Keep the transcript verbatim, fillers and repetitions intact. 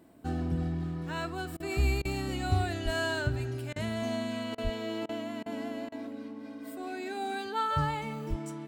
I will feel your loving care, for your light